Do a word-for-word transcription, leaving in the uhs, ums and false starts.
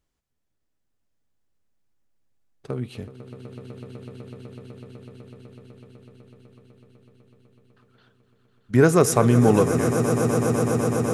Tabii ki. Biraz da samimi olabilir.